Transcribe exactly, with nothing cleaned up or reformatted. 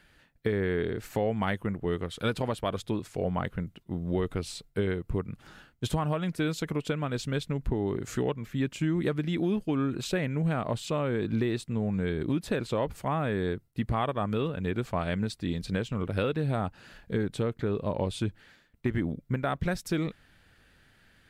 øh, for migrant workers. Eller jeg tror faktisk bare, der stod for migrant workers øh, på den. Hvis du har en holdning til det, så kan du sende mig en sms nu på fjorten fireogtyve. Jeg vil lige udrulle sagen nu her, og så øh, læse nogle øh, udtalelser op fra øh, de parter, der er med. Annette fra Amnesty International, der havde det her øh, tørklæde, og også D B U. Men der er plads til